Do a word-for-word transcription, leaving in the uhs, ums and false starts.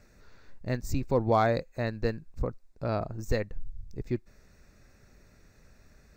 and C for Y, and then for uh, Z. If you